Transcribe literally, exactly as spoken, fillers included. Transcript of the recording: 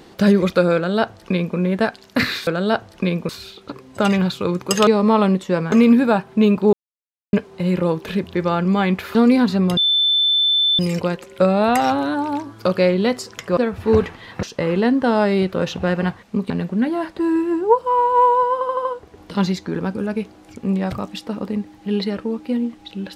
Tää juustohöylällä niinku niitä höylällä niinku tää on niin hassua, kun se on, joo mä aloin nyt syömään. Niin hyvä niinku ei roadtrippi vaan mindful. Se on ihan semmoinen niinku et okei okay, let's go their food. Eilen tai toissapäivänä mut ennen kuin näjähtyy. Tää on siis kylmä kylläkin. Jääkaapista otin edellisiä ruokia niin sillä